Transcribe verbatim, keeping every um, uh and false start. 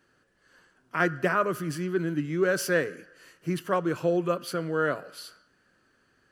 I doubt if he's even in the U S A. He's probably holed up somewhere else.